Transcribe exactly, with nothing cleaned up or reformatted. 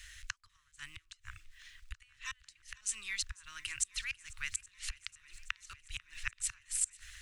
Alcohol is unknown to them, but they have had a two thousand years battle against three liquids that affect them as opium affects us.